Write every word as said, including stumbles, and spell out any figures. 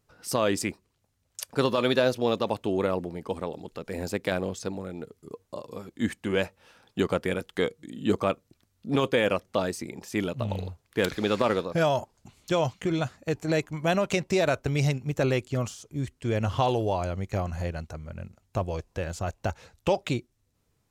saisi. Katsotaan, mitä ensi vuonna tapahtuu uuden albumin kohdalla, mutta eihän sekään ole semmoinen yhtye, joka, tiedätkö, joka noteerattaisiin sillä tavalla. Mm. Tiedätkö, mitä tarkoitan? Joo, joo kyllä. Et Lake, mä en oikein tiedä, että mihin, mitä Lake Jones yhtyeenä haluaa ja mikä on heidän tämmöinen tavoitteensa. Että toki